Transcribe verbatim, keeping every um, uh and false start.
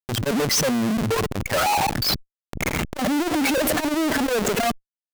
what makes them boring characters. I think it's kind of